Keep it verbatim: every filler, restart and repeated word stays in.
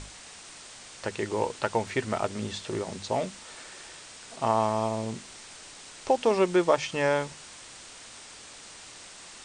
takiego, taką firmę administrującą, a po to, żeby właśnie